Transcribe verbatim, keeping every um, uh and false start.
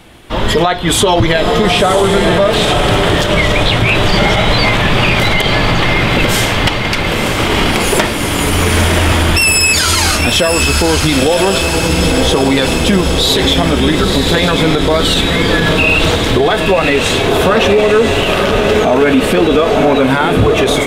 So like you saw, we had two showers in the bus. The showers of course need water, so we have two six hundred liter containers in the bus. The left one is fresh water, already filled it up more than half, which is